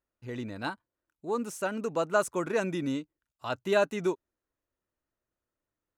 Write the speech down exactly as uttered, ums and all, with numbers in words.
ಹೇಳಿನೇನಾ ಒಂದ್ ಸಣ್ದು ಬದ್ಲಾಸ್ಕೊಡ್ರಿ ಅಂದಿನಿ, ಅತಿ ಆತಿದು.